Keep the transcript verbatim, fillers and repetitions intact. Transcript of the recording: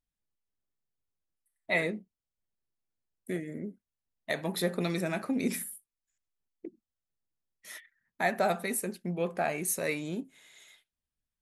É, sim. É bom que já economiza na comida. Aí eu tava pensando tipo, em botar isso aí.